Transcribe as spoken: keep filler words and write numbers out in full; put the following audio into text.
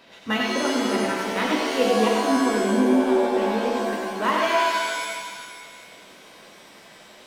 Maestros internacionales que viajan por el mundo